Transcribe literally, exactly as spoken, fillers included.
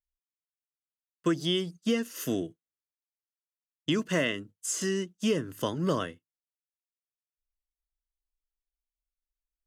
不亦樂乎，有朋自遠方來。